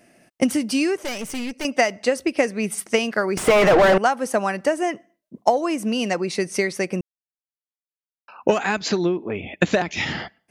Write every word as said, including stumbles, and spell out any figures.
And so do you think, so you think that just because we think or we say that we're in love with someone, it doesn't always mean that we should seriously consider? Well, absolutely. In fact,